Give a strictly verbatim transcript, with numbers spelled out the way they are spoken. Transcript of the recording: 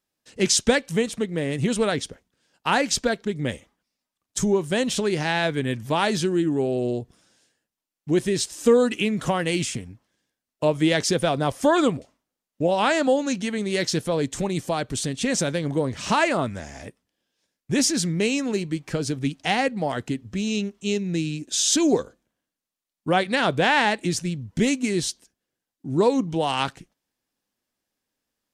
Expect Vince McMahon. Here's what I expect. I expect McMahon to eventually have an advisory role with his third incarnation of the X F L. Now, furthermore, while I am only giving the X F L a twenty-five percent chance, and I think I'm going high on that, this is mainly because of the ad market being in the sewer right now. That is the biggest roadblock